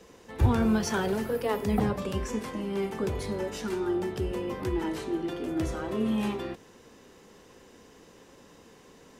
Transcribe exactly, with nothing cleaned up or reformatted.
और मसालों का कैबिनेट आप देख सकते हैं, कुछ शान के और नेशनल के मसाले हैं।